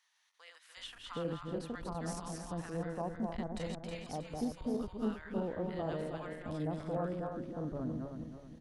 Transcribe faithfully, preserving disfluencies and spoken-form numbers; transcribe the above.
Lay the fish upon it, sprinkle with salt and pepper, add two tablespoonfuls of butter, and enough water to keep from burning.